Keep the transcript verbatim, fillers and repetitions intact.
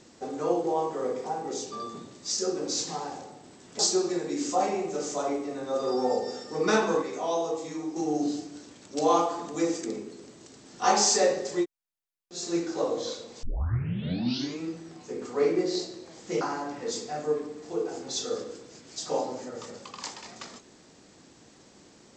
I'm no longer a congressman, still going to smile. I'm still going to be fighting the fight in another role. Remember me, all of you who walk with me. I said three close. The greatest thing God has ever put on this earth. It's called America.